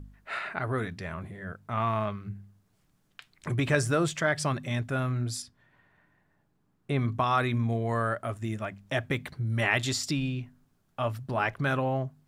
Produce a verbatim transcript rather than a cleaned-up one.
I wrote it down here. Um, because those tracks on Anthems embody more of the like epic majesty of black metal